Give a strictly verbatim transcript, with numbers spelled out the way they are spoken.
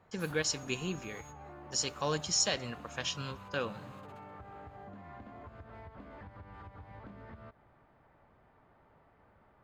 Aggressive behavior, the psychologist said in a professional tone.